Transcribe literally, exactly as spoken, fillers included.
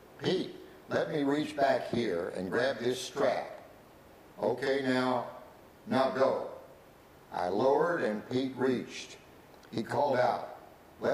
Pete, let me reach back here and grab this strap. Okay, now, now go. I lowered and Pete reached. He called out,